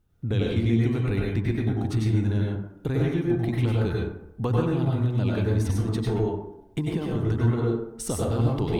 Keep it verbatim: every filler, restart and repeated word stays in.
ഡൽഹിയിലേക്കുള്ള train ticket book ചെയ്യുന്നതിന് railway booking clerk ബദൽ മാർഗ്ഗങ്ങൾ നൽകാൻ സമ്മതിച്ചപ്പോൾ എനിക്ക് ആ വൃദ്ധനോട് സഹതാപം തോന്നി.